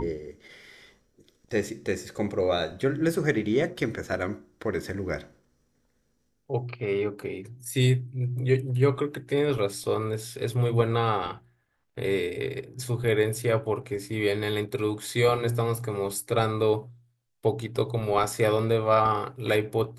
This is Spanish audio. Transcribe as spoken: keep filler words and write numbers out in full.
eh, tesis, tesis comprobadas. Yo les sugeriría que empezaran por ese lugar. Ok, ok. Sí, yo, yo creo que tienes razón. Es, es muy buena eh, sugerencia porque si bien en la introducción estamos que mostrando poquito como hacia dónde va la hipótesis